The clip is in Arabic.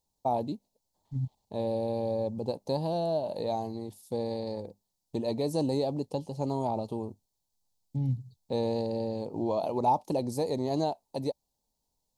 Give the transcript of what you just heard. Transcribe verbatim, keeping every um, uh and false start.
عادي. مم. آه بدأتها يعني في في الأجازة اللي هي قبل التالتة ثانوي على طول. مم. آه و- ولعبت الأجزاء، يعني أنا أدي